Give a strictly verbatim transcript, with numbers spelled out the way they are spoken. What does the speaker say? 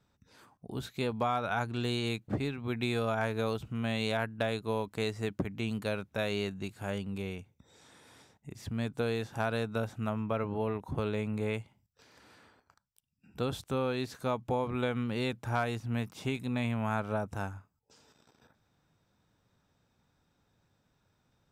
उसके बाद अगली एक फिर वीडियो आएगा, उसमें यार डाई को कैसे फिटिंग करता है ये दिखाएंगे। इसमें तो ये सारे दस नंबर बोल खोलेंगे। दोस्तों इसका प्रॉब्लम ये था, इसमें छींक नहीं मार रहा था।